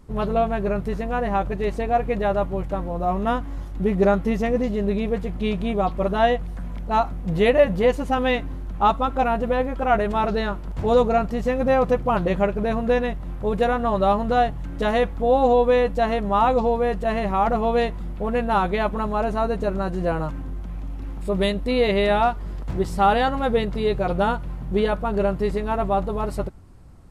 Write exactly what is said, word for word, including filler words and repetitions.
मतलब मैं ग्रंथी ਸਿੰਘਾਂ ਦੇ हक च इसे करके ज़्यादा पोस्टां पाउंदा हुन्ना भी ग्रंथी ਸਿੰਘ ਦੀ जिंदगी विच की की वापरदा है। तां जिहड़े जिस समय आपां घरां च बह के घराड़े मारदे आ उदों ग्रंथी ਸਿੰਘ ਦੇ उत्थे भांडे खड़कदे हुंदे ने, ਉਹ ਵਿਚਾਰਾ नहाउंदा हुंदा है, चाहे पोह होवे चाहे माघ होवे चाहे हाड़ होवे, उहने नहा के अपना महाराज साहब दे चरनां च जाना। सो बेनती यह आ भी सारिआं नूं मैं बेनती ये करदा भी आपां ग्रंथी ਸਿੰਘਾਂ दा वध तो वध सत